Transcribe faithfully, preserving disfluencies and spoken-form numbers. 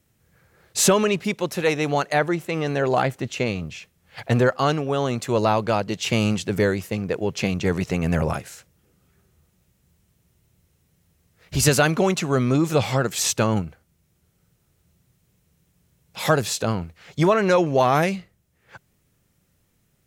So many people today, they want everything in their life to change, and they're unwilling to allow God to change the very thing that will change everything in their life. He says, I'm going to remove the heart of stone. Heart of stone. You want to know why